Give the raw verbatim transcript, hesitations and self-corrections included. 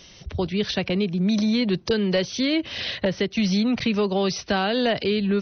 produire chaque année des milliers de tonnes d'acier. Cette usine, Krivogrovstal, est le